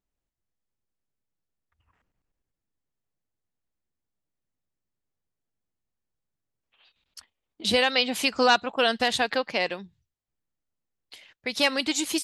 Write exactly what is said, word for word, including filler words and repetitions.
Geralmente eu fico lá procurando até achar o que eu quero. Porque é muito difícil